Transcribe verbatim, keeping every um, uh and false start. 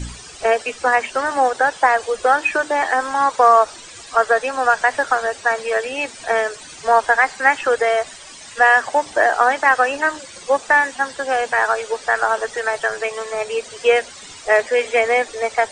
بیست و هشتم مرداد برگزار شده، اما با آزادی موقت خانم اسفندیاری موافقت نشده و خب آقای بقایی هم گفتن، همونطور که آقای بقایی گفتن و حالا توی مجامع بین‌المللی دیگه توی ژنو نشست